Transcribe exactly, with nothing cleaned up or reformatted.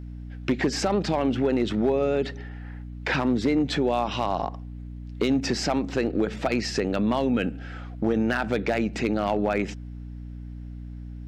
Because sometimes when his word comes into our heart, into something we're facing, a moment we're navigating our way through,